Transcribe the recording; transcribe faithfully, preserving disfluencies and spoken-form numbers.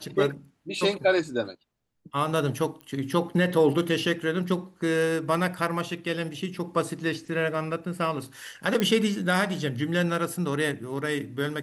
Ben bir şeyin çok, karesi demek. Anladım. Çok çok net oldu. Teşekkür ederim. Çok e, bana karmaşık gelen bir şeyi çok basitleştirerek anlattın. Sağ olasın. Hadi bir şey diye- daha diyeceğim. Cümlenin arasında oraya orayı bölmek